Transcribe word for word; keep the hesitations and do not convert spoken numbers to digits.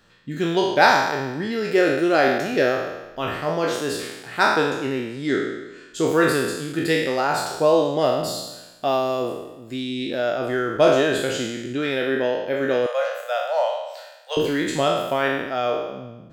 you can look back and really get a good idea on how much this happened in a year. So for instance, you could take the last twelve months of the uh, of your budget, especially if you've been doing it every, every dollar budget for that long, look through each month, find uh,